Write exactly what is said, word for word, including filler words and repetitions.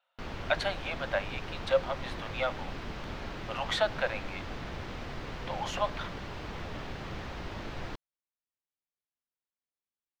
اچھا یہ بتائیے کہ جب ہم اس دنیا کو رخصت کریں گے تو اس وقت